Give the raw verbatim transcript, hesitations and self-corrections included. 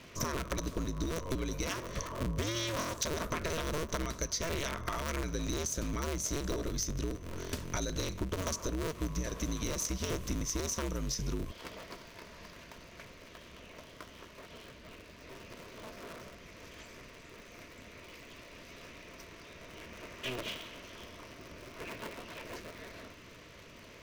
ಸ್ಥಾನ ಪಡೆದುಕೊಂಡಿದ್ದು ಇವಳಿಗೆ ಬಿ ಚಂದ್ರ ಪಾಟೀಲ್ ಅವರು ತಮ್ಮ ಕಚೇರಿಯ ಆವರಣದಲ್ಲಿ ಸನ್ಮಾನಿಸಿ ಗೌರವಿಸಿದ್ರು. ಅಲ್ಲದೆ ಕುಟುಂಬಸ್ಥರು ವಿದ್ಯಾರ್ಥಿನಿಗೆ ಸಿಹಿ ತಿನ್ನಿಸಿ ಸಂಭ್ರಮಿಸಿದ್ರು.